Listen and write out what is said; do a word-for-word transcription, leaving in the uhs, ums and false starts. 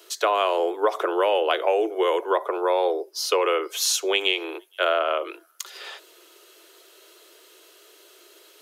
style rock and roll, like old world rock and roll sort of swinging um